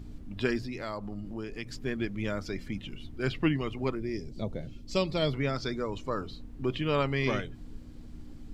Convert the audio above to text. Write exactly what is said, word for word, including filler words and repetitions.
Jay-Z album with extended Beyonce features. That's pretty much what it is. Okay. Sometimes Beyonce goes first, but you know what I mean? Right.